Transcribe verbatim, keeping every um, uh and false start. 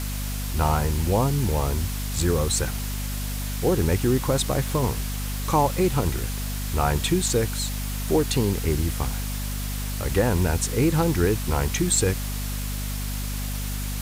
nine one one zero seven. Or to make your request by phone, call eight hundred, nine two six, one four eight five. Again, that's eight hundred, nine two six,